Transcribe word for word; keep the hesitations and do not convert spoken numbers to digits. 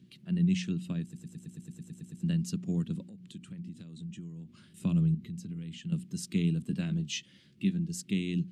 an initial five and then support of up to twenty thousand euro following consideration of the scale of the damage. Given the scale